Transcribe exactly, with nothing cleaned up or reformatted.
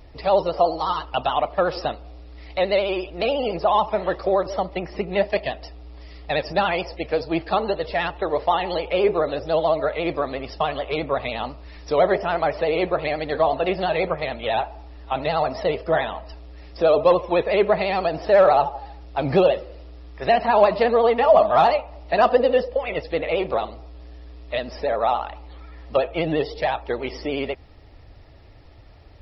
tells us a lot about a person. And the names often record something significant. And it's nice because we've come to the chapter where finally Abram is no longer Abram and he's finally Abraham. So every time I say Abraham and you're going, but he's not Abraham yet, I'm now in safe ground. So both with Abraham and Sarah, I'm good. Because that's how I generally know them, right? And up until this point, it's been Abram and Sarai. But in this chapter, we see that